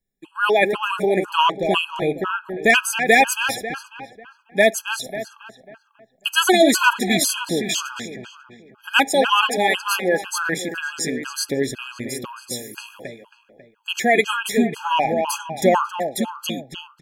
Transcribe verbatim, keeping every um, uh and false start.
That's that's that's that's. It doesn't always have to be super. That's a lot of times where conspiracy stories fail. They try to go too broad, dark, too deep.